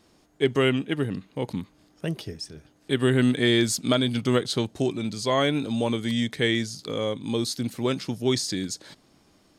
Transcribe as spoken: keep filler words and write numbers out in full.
Ibrahim. Ibrahim, welcome. Thank you, sir. Ibrahim is Managing Director of Portland Design and one of the U K's uh, most influential voices